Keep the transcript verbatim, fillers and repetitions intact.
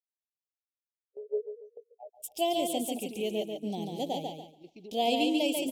Extra licence കിട്ടിയത് നല്ലതായി. Driving licence